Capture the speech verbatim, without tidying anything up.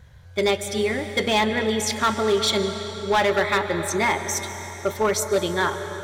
The next year, the band released compilation Whatever Happens Next before splitting up.